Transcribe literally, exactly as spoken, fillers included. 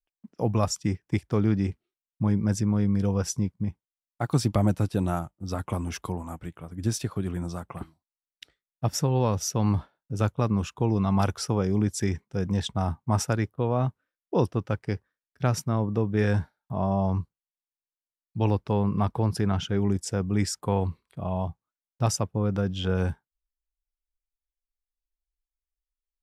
oblasti týchto ľudí moj, medzi mojimi rovesníkmi. Ako si pamätáte na základnú školu napríklad? Kde ste chodili na základnú? Absolvoval som základnú školu na Marksovej ulici, to je dnešná Masaryková. Bolo to také krásne obdobie. Bolo to na konci našej ulice, blízko. Dá sa povedať, že